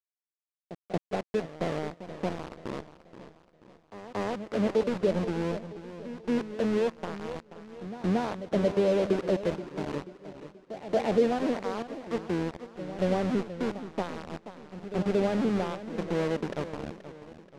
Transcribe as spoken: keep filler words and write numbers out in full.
And it will be given to you in your file, not in the already open file. For everyone who asks receives, the one who seeks finds, and to the one who knocks the door will be open.